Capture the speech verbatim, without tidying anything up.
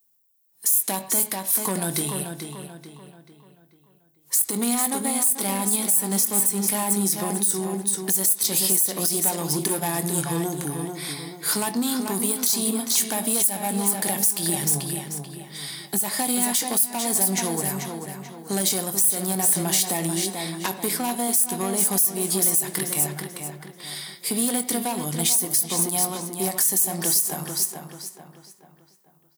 Statek v Konodii. Z Tymiánové stráně se neslo cinkání zvonců, ze střechy se ozývalo hudrování holubů. Chladným povětřím špavě zavadnul kravský hnůj. Zachariáš ospale zamžoural. Ležel v seně nad maštalí a pichlavé stvoly ho svědily za krkem. Chvíli trvalo, než si vzpomněl, jak se sem dostal.